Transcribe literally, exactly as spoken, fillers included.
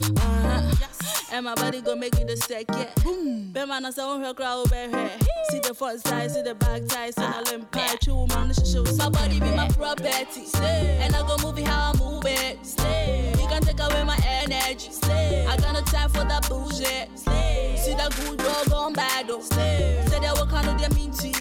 Uh-huh. Yes. And my body go make you the second. Boom. Be man, I say, on her crowd over here. See the front side, see the back side, see the limp pie. True man, this show. My body be my property. Stay. And I go move it how I move it. Stay. You can take away my energy. Stay. I got no time for that bullshit. Stay. See that good dog on bad though. Stay. Say they work on their mean tea.